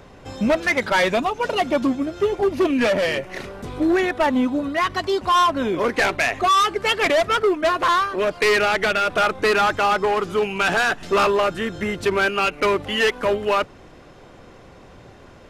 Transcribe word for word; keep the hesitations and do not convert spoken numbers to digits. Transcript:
मरने के कायदा ना पड़ रहा क्या तुमने बेवकूफ समझा है। कुएं पर नहीं घूमया कभी काग और क्या पे काग तो घड़े पर घूमया था। वो तेरा घड़ा था तेरा काग और जुम्म है लाला जी बीच में नाटो की ये कौआ